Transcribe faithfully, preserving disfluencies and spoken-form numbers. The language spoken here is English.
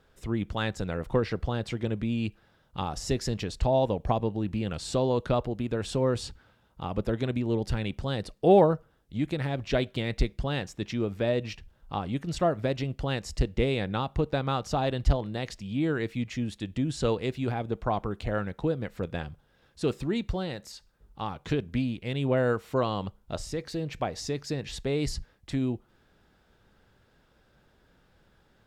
three plants in there. Of course, your plants are going to be uh, six inches tall. They'll probably be in a solo cup will be their source, uh, but they're going to be little tiny plants. Or you can have gigantic plants that you have vegged. Uh, you can start vegging plants today and not put them outside until next year if you choose to do so, if you have the proper care and equipment for them. So three plants uh, could be anywhere from a six inch by six inch space to